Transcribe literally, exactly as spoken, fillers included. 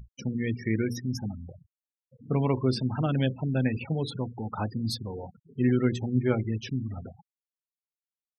종류의 죄를 생산한다. 그러므로 그것은 하나님의 판단에 혐오스럽고 가증스러워 인류를 정죄하기에 충분하다.